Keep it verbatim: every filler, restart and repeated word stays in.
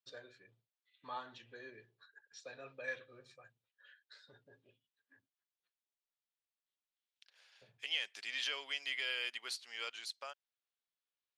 selfie, mangi, bevi, stai in albergo, che fai? E niente, ti dicevo quindi che di questo mio viaggio in Spagna